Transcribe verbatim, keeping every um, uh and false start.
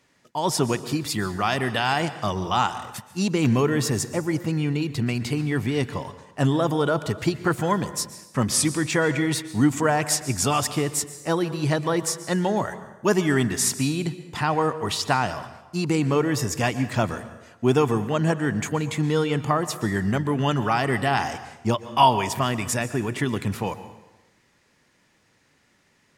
Also what keeps your ride or die alive. eBay Motors has everything you need to maintain your vehicle and level it up to peak performance. From superchargers, roof racks, exhaust kits, L E D headlights, and more. Whether you're into speed, power, or style, eBay Motors has got you covered. With over one hundred twenty-two million parts for your number one ride or die, you'll always find exactly what you're looking for.